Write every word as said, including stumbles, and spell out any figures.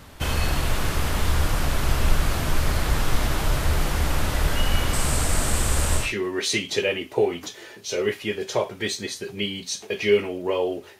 A receipt at any point. So if you're the type of business that needs a journal roll